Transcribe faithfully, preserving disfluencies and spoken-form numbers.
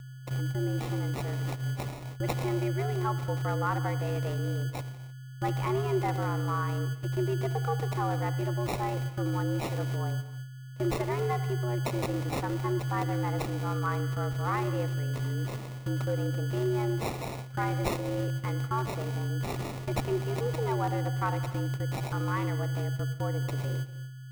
information and services, which can be really helpful for a lot of our day-to-day needs. Like any endeavor online, it can be difficult to tell a reputable site from one you should avoid. Considering that people are choosing to sometimes buy their medicines online for a variety of reasons, including convenience, privacy, and cost savings, it's confusing to know whether the products being purchased online are what they are purported to be.